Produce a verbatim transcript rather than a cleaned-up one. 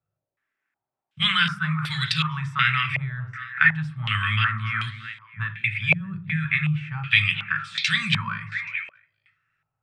One last thing before we totally sign off here. I just want to remind you that if you do any shopping at Stringjoy,